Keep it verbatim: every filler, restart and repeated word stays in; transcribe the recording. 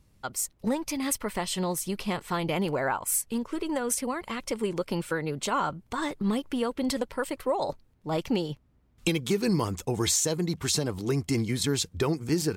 LinkedIn has professionals you can't find anywhere else, including those who aren't actively looking for a new job, but might be open to the perfect role, like me. In a given month, over seventy percent of LinkedIn users don't visit